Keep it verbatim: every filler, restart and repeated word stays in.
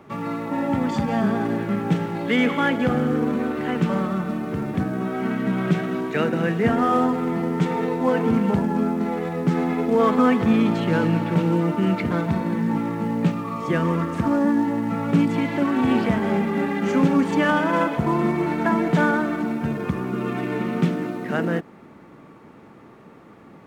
故乡梨花又开放，找到了我的梦，我一腔衷肠。小村一切都依然，树下空荡荡，开门。